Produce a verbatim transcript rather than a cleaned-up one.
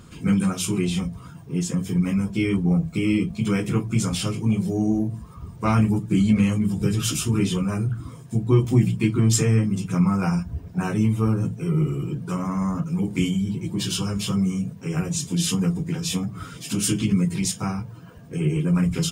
même dans la sous-région. Et c'est un phénomène qui, bon, qui, qui doit être pris en charge au niveau, pas au niveau pays, mais au niveau peut-être sous-régional, pour, que, pour éviter que ces médicaments-là n'arrivent euh, dans nos pays et que ce soit, soit mis à la disposition de la population, surtout ceux qui ne maîtrisent pas euh, la manipulation.